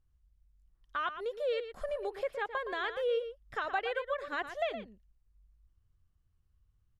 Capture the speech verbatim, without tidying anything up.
আপনি কি এক্ষুনি মুখে চাপা না দিয়েই খাবারের ওপর হাঁচলেন?